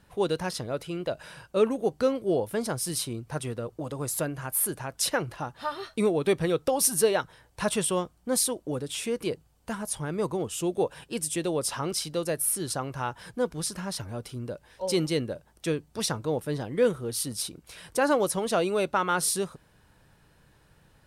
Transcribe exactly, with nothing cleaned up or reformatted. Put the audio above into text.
获得他想要听的。而如果跟我分享事情，他觉得我都会酸他、刺他、呛他，因为我对朋友都是这样，他却说那是我的缺点，但他从来没有跟我说过，一直觉得我长期都在刺伤他，那不是他想要听的。渐渐的就不想跟我分享任何事情，加上我从小因为爸妈失和。